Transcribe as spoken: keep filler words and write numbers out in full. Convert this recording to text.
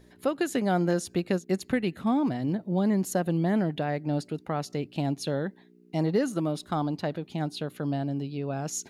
Focusing on this because it's pretty common, one in seven men are diagnosed with prostate cancer, and it is the most common type of cancer for men in the U S.